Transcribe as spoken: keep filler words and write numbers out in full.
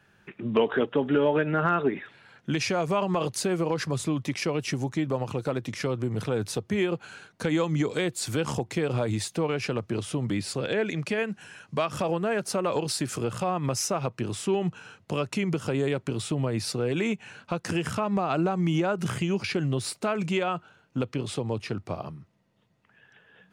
בוקר טוב לאורן נהרי. לשעבר מרצה וראש מסלול תקשורת שיווקית במחלקה לתקשורת במכללת ספיר, כיום יועץ וחוקר ההיסטוריה של הפרסום בישראל. אם כן, באחרונה יצא לאור ספרך מסע הפרסום, פרקים בחיי הפרסום הישראלי. הכריכה מעלה מיד חיוך של נוסטלגיה לפרסומות של פעם.